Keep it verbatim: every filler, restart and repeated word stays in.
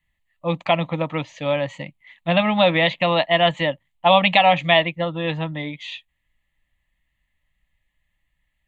Ou tocar no cu da professora, assim. Mas lembro uma vez que ele era a dizer, estava a brincar aos médicos, ele e os amigos.